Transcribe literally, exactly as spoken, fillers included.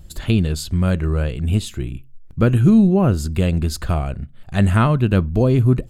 heinous murderer in history. But who was Genghis Khan, and how did a boyhood